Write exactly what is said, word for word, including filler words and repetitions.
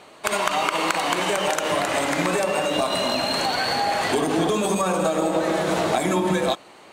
நிம்மதியாக வேலை பார்க்கணும். ஒரு புதுமுகமாக இருந்தாலும் ஐநூறு பேர்